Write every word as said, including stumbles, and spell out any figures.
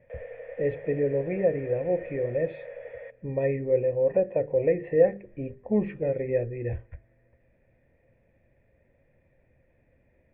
Espeleologiari dagokionez, mairuelegorretako leizeak ikusgarriak dira.